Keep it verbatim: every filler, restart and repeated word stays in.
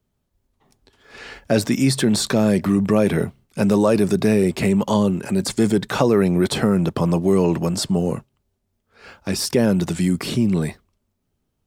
As the eastern sky grew brighter, and the light of the day came on and its vivid coloring returned upon the world once more, I scanned the view keenly.